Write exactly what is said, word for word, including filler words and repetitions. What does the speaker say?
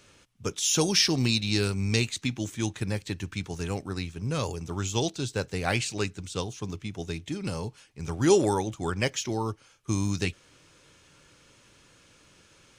But social media makes people feel connected to people they don't really even know. And the result is that they isolate themselves from the people they do know in the real world who are next door, who they